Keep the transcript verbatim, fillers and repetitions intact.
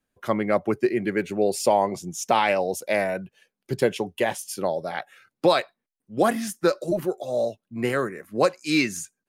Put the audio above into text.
coming up with the individual songs and styles and potential guests and all that. But what is the overall narrative? What is